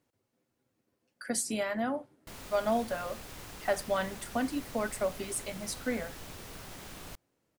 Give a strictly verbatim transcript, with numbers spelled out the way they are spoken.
Cristiano Ronaldo has won twenty-four trophies in his career.